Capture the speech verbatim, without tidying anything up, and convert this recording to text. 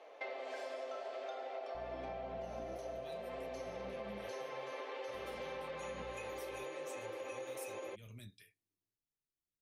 anteriormente.